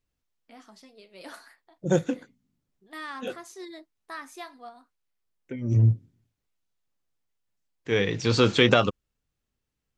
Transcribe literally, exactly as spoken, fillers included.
哎，好像也没有。那它是大象吗？嗯，对，就是最大的。